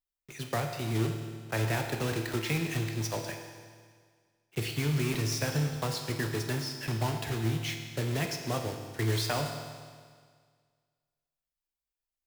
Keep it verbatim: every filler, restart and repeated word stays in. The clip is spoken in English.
is brought to you by Adaptability Coaching and Consulting. If you lead a seven plus figure business and want to reach the next level for yourself,